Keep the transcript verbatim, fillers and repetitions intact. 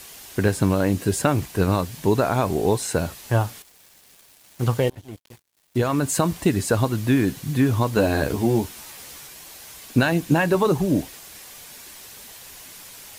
For det som var intressant, det var at både jeg og Åse... Ja, men dere er litt like. Ja, men samtidig så hadde du... Du hadde hun... Nei, nei, da var det hun.